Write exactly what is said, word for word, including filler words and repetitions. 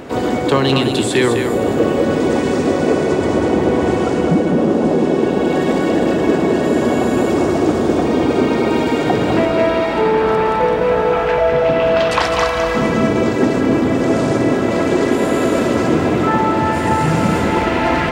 turning into zero.